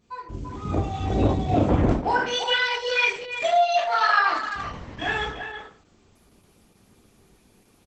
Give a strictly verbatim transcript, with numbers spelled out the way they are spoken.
У меня есть пиво!